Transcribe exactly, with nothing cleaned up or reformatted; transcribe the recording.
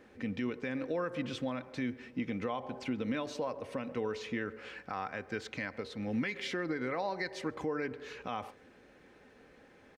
You can do it then, or if you just want it to, you can drop it through the mail slot, the front doors here uh, at this campus, and we'll make sure that it all gets recorded. Uh,